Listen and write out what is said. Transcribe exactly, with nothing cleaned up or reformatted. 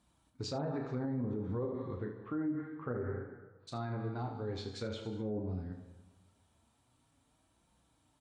Beside the clearing was a brook with a crude crater, sign of a not very successful gold miner.